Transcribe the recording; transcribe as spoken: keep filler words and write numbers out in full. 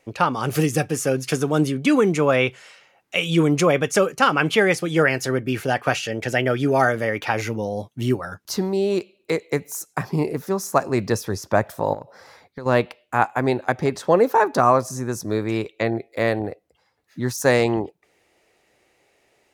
Tom on for these episodes, because the ones you do enjoy, you enjoy. But so, Tom, I'm curious what your answer would be for that question, because I know you are a very casual viewer. To me, it, it's, I mean, it feels slightly disrespectful. You're like, uh, I mean, I paid twenty-five dollars to see this movie, and and you're saying